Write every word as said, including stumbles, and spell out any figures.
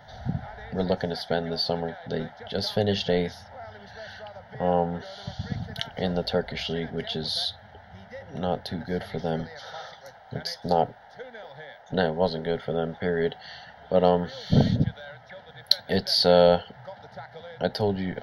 we're looking to spend this summer. They just finished eighth um, in the Turkish league, which is not too good for them. It's not, no, it wasn't good for them, period. But um, it's uh, I told you,